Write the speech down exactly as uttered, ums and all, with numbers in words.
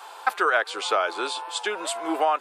After exercises, students move on